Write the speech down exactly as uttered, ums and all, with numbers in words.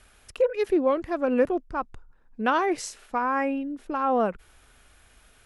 Ask him if he won't have a little pup. Nice, fine flower.